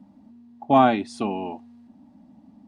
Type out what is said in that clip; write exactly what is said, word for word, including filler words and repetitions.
快速